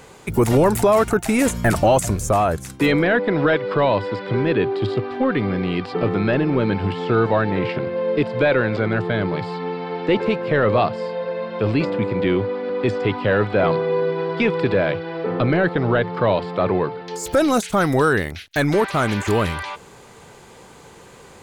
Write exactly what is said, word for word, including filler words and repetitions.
with warm flour tortillas and awesome sides. The American Red Cross is committed to supporting the needs of the men and women who serve our nation. It's veterans and their families. They take care of us. The least we can do is take care of them. Give today. American Red Cross dot org. Spend less time worrying and more time enjoying.